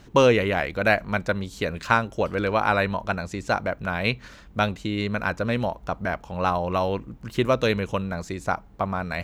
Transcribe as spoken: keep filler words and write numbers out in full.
เปอร์ใหญ่ๆก็ได้มันจะมีเขียนข้างขวดไว้เลยว่าอะไรเหมาะกับหนังศีรษะแบบไหนบางทีมันอาจจะไม่เหมาะกับแบบของเราเราคิดว่าตัวเองเป็นคนหนังศีรษะประมาณไหน